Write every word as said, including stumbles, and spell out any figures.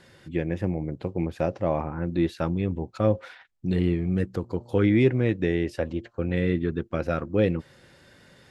Yo en ese momento, como estaba trabajando y estaba muy enfocado, eh, me tocó cohibirme de salir con ellos, de pasar, bueno.